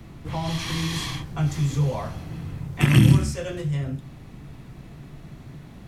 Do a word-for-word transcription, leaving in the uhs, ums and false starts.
palm trees unto Zoar. And the Lord said unto him,